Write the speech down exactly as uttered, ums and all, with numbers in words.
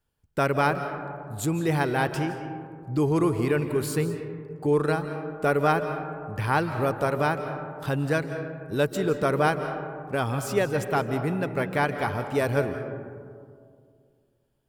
तरवार, जुम्ल्याहा लाठी, दोहोरो हिरणको सिङ, कोर्रा, तरवार, ढाल र तरवार, खञ्जर, लचिलो तरवार र हँसिया जस्ता विभिन्न प्रकारका हतियारहरू